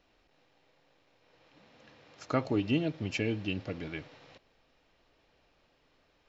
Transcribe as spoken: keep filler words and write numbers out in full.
в какой день отмечают день победы